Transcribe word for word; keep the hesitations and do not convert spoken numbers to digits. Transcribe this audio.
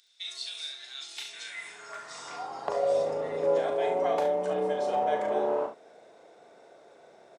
Yeah, I think probably trying to finish up back in the